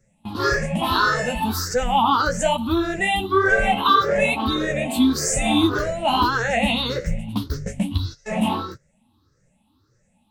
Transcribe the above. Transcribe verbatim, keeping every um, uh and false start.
The stars are burning bright, I'm beginning to see the light.